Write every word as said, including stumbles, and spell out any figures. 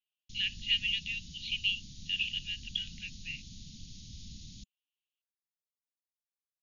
লাগছে, আমি যদিও বুঝিনি যে আসলে এত টান লাগবে।